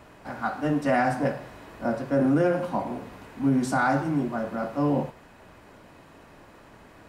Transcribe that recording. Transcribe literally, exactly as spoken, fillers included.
หัดเล่นแจ๊สเนี่ยจะเป็นเรื่องของมือซ้ายที่มีไวบราโต